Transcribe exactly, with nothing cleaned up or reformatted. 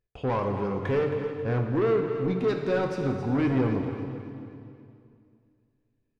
plot of it, okay? And we're, we get down to the gritty on the